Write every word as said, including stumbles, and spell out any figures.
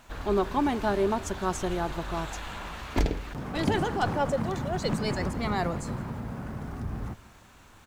Un no komentāriem atsakās arī advokāts. Vai jūs varat atklāt, kāds ir drošības līdzeklis piemērots?